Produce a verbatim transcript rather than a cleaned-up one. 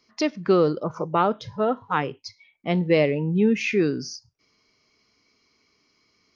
active girl of about her height and wearing new shoes.